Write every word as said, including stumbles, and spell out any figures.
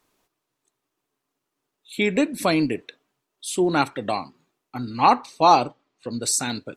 He did find it soon after dawn, and not far from the sand pit.